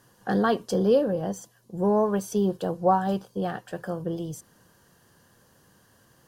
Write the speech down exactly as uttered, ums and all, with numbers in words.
Unlike Delirious, Raw received a wide theatrical release.